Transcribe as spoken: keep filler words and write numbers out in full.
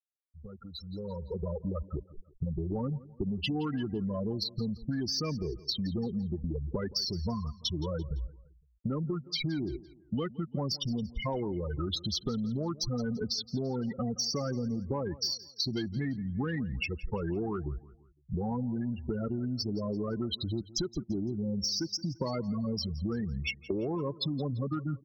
Bikers love about electric. Number one, the majority of the models come pre-assembled, so you don't need to be a bike savant to ride them. Number two, Lectric wants to empower riders to spend more time exploring outside on their bikes, so they've made range a priority. Long-range batteries allow riders to hit typically around sixty-five miles of range, or up to one hundred